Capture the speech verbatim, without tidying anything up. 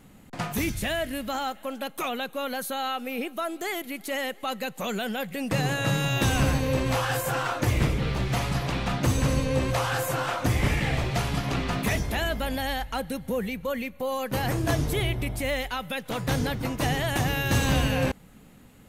விச்சருவா கொண்ட கொல கொல சாமி வந்துருச்சே பக கொல நடுங்க கெட்டவன அது பொலி பொலி போட நஞ்சிடுச்சே அவன் தொட நடுங்க